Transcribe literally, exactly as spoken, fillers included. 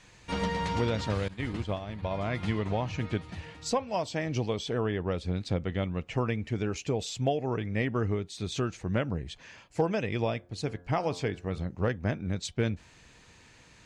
With S R N News, I'm Bob Agnew in Washington. Some Los Angeles area residents have begun returning to their still smoldering neighborhoods to search for memories. For many, like Pacific Palisades resident Greg Benton, it's been